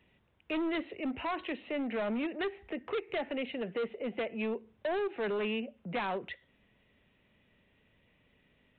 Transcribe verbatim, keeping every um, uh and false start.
In this imposter syndrome, you, this, the quick definition of this is that you overly doubt